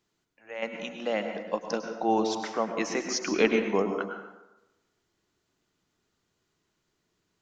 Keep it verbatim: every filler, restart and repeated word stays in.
ran inland of the coast from Essex to Edinburgh.